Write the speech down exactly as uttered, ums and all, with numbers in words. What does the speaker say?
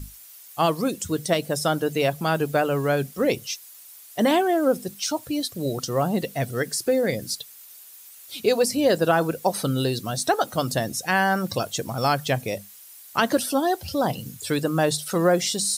Our route would take us under the Ahmadu Bello Road Bridge, an area of the choppiest water I had ever experienced. It was here that I would often lose my stomach contents and clutch at my life jacket. I could fly a plane through the most ferocious